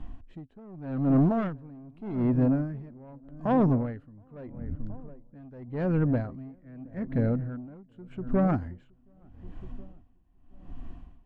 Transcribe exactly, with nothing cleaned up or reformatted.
She told them in a marveling key that I had walked all the way from Clayton, and they gathered about me and echoed her notes of surprise.